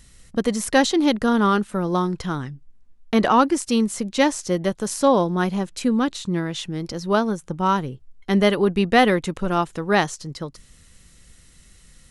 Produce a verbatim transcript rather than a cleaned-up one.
But the discussion had gone on for a long time, and Augustine suggested that the soul might have too much nourishment as well as the body, and that it would be better to put off the rest until